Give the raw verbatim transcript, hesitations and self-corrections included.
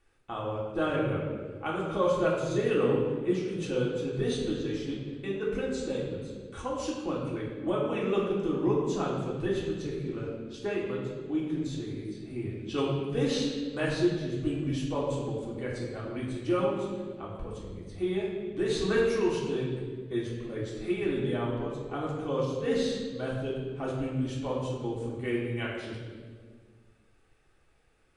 our diagram. And of course that zero is returned to this position in the print statement. Consequently, when we look at the runtime for this particular statement, we can see it here. So this message has been responsible for getting out Rita Jones and putting it here. This literal string is placed here in the output, and of course this method has been responsible for gaining access